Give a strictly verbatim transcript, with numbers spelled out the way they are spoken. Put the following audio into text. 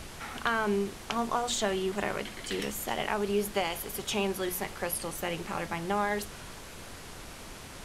Um, I'll, I'll show you what I would do to set it. I would use this. It's a translucent crystal setting powder by NARS.